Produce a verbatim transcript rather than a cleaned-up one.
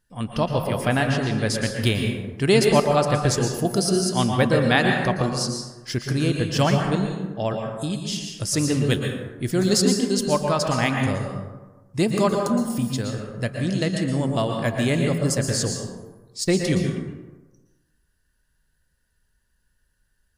On top of your financial investment game, today's podcast episode focuses on whether married couples should create a joint will or each a single will. If you're listening to this podcast on Anchor, they've got a cool feature that we'll let you know about at the end of this episode. Stay tuned.